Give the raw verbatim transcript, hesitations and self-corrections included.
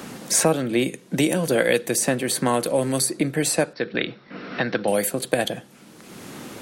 Suddenly, the elder at the center smiled almost imperceptibly, and the boy felt better.